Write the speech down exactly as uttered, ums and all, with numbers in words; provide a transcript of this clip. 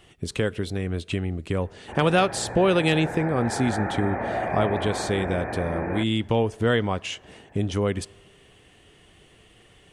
His character's name is Jimmy McGill. And without spoiling anything on season two, I will just say that uh, we both very much enjoyed